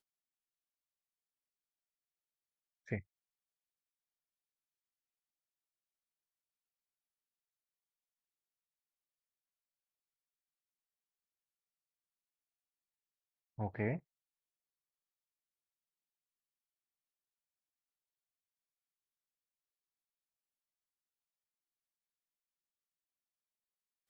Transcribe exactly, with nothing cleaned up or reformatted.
Sí. Ok.